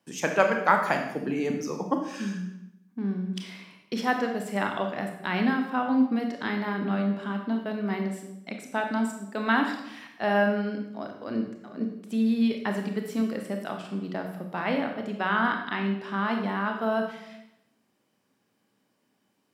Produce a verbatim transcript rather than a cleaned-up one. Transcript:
ich hatte damit gar kein Problem. So. Hm. Ich hatte bisher auch erst eine Erfahrung mit einer neuen Partnerin meines Ex-Partners gemacht. Ähm, und, und die, also die Beziehung ist jetzt auch schon wieder vorbei, aber die war ein paar Jahre